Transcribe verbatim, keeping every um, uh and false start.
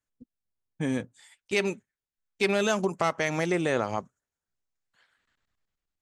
เออเกมเกมในเรื่องคุณปาแปงไม่เล่นเลยเหรอครับ